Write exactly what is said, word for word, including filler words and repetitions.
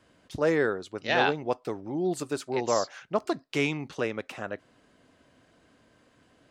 players with yeah. knowing what the rules of this world it's... are, not the gameplay mechanic.